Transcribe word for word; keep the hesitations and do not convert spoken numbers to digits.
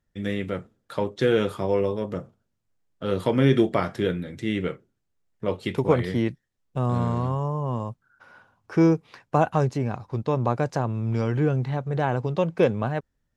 ในแบบ culture เขาแล้วก็แบบเออเขาไม่ได้ดูป่าเถื่อนอย่างที่แบบเราคิดทุกคไว้นคิดอ๋อ เออคือบัสเอาจริงๆอ่ะคุณต้นบัสก็จำเนื้อเรื่องแทบไม่ได้แล้วคุณต้นเกริ่นมาให้